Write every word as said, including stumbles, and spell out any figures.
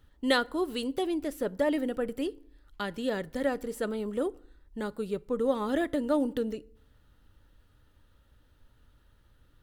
నాకు వింత వింత శబ్దాలు వినపడితే, అదీ అర్ధరాత్రి సమయంలో, నాకు ఎప్పుడూ ఆరాటంగా ఉంటుంది.